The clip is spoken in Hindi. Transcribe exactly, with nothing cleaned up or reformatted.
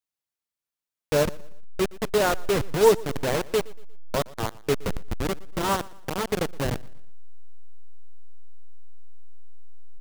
इसलिए आपके होश हो जाएंगे और आपके साफ याद रख जाए।